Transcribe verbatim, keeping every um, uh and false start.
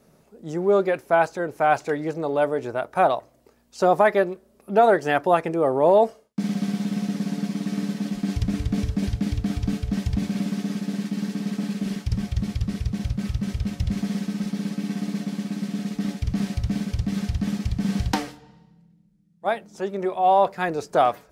you will get faster and faster using the leverage of that pedal. So if I can, another example, I can do a roll. Right? So you can do all kinds of stuff.